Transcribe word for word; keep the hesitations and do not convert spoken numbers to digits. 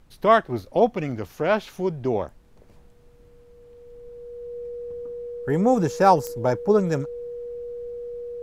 Start with opening the fresh food door. Remove the shelves by pulling them